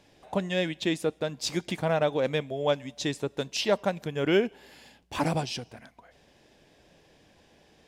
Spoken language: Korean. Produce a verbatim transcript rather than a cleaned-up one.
컨녀의 위치에 있었던 지극히 가난하고 애매모호한 위치에 있었던 취약한 그녀를 바라봐 주셨다는 거예요.